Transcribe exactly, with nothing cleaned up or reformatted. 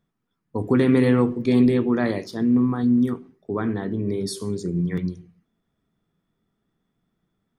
Okulemererwa okugenda e Bulaaya kyannuma nnyo kuba nali neesunze nnyonyi.